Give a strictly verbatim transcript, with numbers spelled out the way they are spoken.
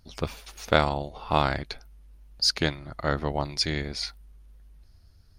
the fowl hide skin over one's ears.